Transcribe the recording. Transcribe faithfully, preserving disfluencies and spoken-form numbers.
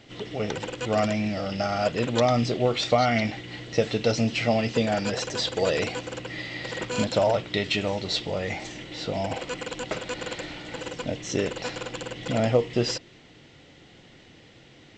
with running or not. It runs, it works fine, except it doesn't show anything on this display. And it's all like digital display. So that's it. I hope this